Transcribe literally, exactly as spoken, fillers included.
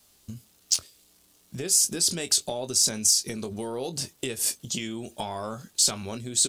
This, this makes all the sense in the world if you are someone who